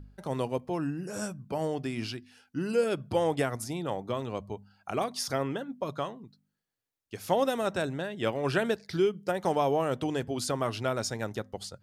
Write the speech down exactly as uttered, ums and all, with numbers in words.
qu'on n'aura pas le bon D G, le bon gardien, là, on ne gagnera pas. Alors qu'ils ne se rendent même pas compte que fondamentalement, ils n'auront jamais de club tant qu'on va avoir un taux d'imposition marginale à cinquante-quatre pour cent.